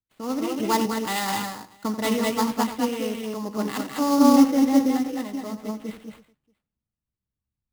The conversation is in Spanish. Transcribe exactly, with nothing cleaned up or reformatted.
sobre, igual a, compraría un pasaje como con harto meses de antelación, entonces